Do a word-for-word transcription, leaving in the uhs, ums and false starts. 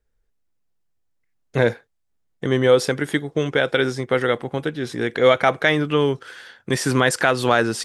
É. M M O eu sempre fico com um pé atrás assim pra jogar por conta disso. Eu acabo caindo no- nesses mais casuais assim.